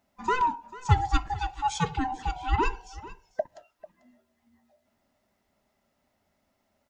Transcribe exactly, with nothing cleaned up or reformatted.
Ça vous a coûté plus cher qu'une frigide.